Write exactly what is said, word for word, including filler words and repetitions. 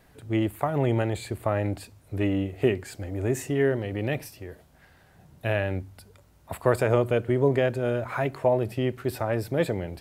We finally managed to find the Higgs, maybe this year, maybe next year. And of course I hope that we will get a high quality, precise measurement.